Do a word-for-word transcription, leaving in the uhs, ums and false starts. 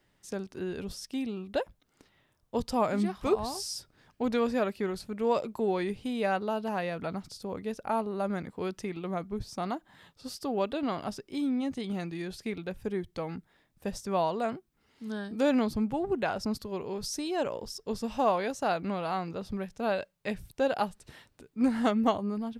stället i Roskilde och ta en Jaha. buss. Och det var så jävla kul också, för då går ju hela det här jävla nattåget, alla människor till de här bussarna. Så står det någon, alltså ingenting händer i Roskilde förutom festivalen. Nej. Då är det någon som bor där som står och ser oss. Och så hör jag så här några andra som berättar här efter att den här mannen hade